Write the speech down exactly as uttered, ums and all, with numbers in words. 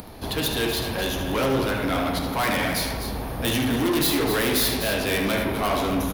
statistics as well as economics and finance, as you can really see a race as a microcosm